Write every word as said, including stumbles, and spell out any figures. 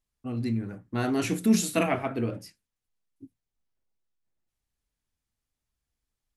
رونالدينيو ده ما ما شفتوش الصراحه لحد دلوقتي.